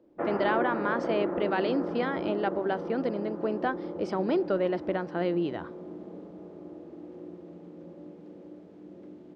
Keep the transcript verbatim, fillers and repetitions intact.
Tendrá ahora más eh, prevalencia en la población teniendo en cuenta ese aumento de la esperanza de vida.